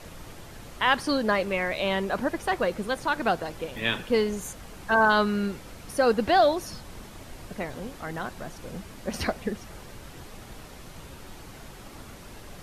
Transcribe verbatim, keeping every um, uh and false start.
absolute nightmare, and a perfect segue, because let's talk about that game. Yeah. Because, um, so the Bills, apparently, are not resting their starters.